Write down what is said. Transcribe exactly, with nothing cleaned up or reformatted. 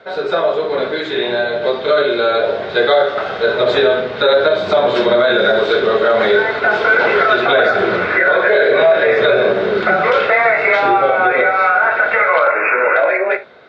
täpselt samasugune füüsiline kontroll, see kaart, et noh, siin on täpselt samasugune välja nagu see programmi displeis. Okei, no,